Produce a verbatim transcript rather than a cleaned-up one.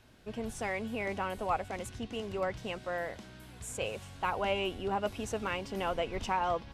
Concern here down at the waterfront is keeping your camper safe. That way you have a peace of mind to know that your child